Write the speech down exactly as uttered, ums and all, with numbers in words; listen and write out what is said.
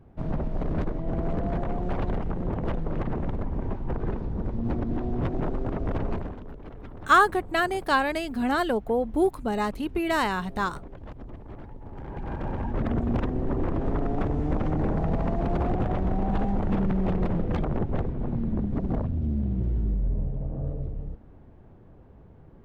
આ ઘટનાને કારણે ઘણા લોકો ભૂખમરાથી પીડાયા હતા.